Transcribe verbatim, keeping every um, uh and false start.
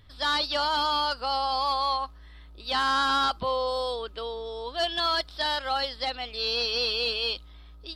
Зайого я буду гнуть сырой земли.